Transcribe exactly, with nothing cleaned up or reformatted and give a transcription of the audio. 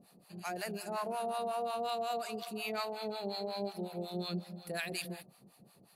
على الأرائك ينظرون تعرف